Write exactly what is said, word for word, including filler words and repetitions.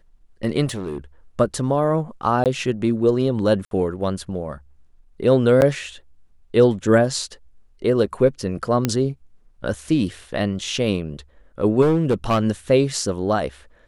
An interlude, but tomorrow I should be William Ledford once more. Ill-nourished, ill-dressed, ill-equipped and clumsy, a thief and shamed, a wound upon the face of life,